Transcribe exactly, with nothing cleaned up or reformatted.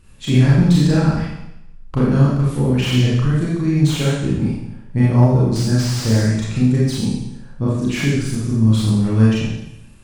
She happened to die, but not before she had perfectly instructed me in all that was necessary to convince me of the truth of the Muslim religion.